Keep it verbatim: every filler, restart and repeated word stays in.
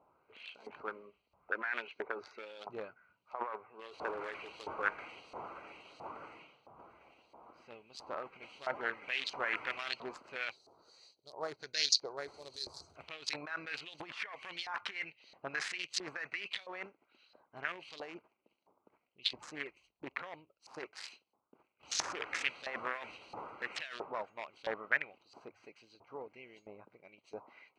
and when they managed, because uh, yeah. Hubbub roasted the races so quick. So Mister Opening Fragger in base rape manages to not rape a base, but rape one of his opposing members. Lovely shot from Yakin, and the C two, they're decoing, and hopefully we should see it become six six in favour of the Terror. Well, not in favour of anyone, because six six is a draw. Dear me, I think I need to